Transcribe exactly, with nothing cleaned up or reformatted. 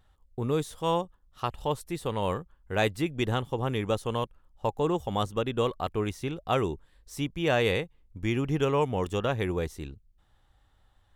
ঊনৈশ শ সাতষষ্ঠি চনৰ ৰাজ্যিক বিধানসভা নিৰ্বাচনত সকলো সমাজবাদী দল আঁতৰিছিল আৰু চি পি আই-এ বিৰোধী দলৰ মৰ্যাদা হেৰুৱাইছিল।